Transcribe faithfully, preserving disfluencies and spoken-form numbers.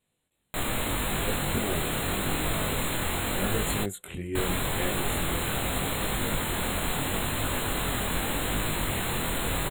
Everything is clear and